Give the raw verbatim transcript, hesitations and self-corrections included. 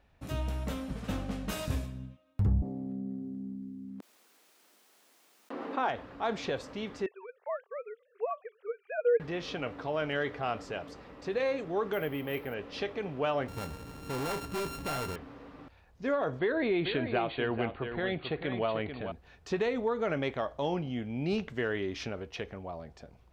Hi, I'm Chef Steve Tidwell with Hart Brothers. Welcome to another edition of Culinary Concepts. Today we're going to be making a chicken Wellington. So let's get started. There are variations, variations out there when, out preparing, there when preparing chicken Wellington. Chicken Today we're going to make our own unique variation of a chicken Wellington.